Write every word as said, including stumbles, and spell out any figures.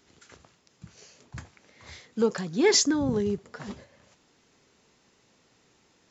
ну конечно улыбка